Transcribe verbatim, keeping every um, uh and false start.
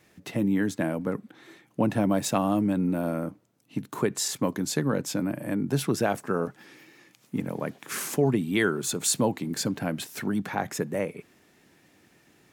ten years now, but one time I saw him and uh, he'd quit smoking cigarettes. And, and this was after, you know, like forty years of smoking, sometimes three packs a day.